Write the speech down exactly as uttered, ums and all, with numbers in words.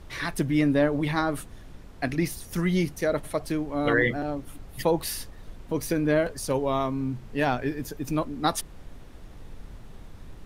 had to be in there. We have at least three Te Ara Whatu um, three. Uh, folks folks in there. So um, yeah, it, it's it's not not.